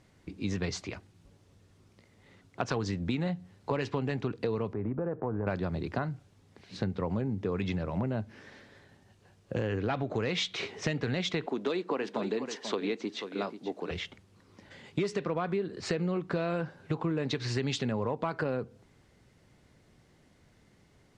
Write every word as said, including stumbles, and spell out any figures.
izvestia. Ați auzit bine? Corespondentul Europei Libere, post de radio american, sunt român, de origine română, la București, se întâlnește cu doi corespondenți sovietici la București. Este probabil semnul că lucrurile încep să se miște în Europa, că